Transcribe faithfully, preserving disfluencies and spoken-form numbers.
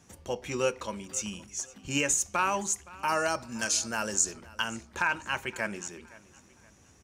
popular committees. He espoused Arab nationalism and Pan-Africanism.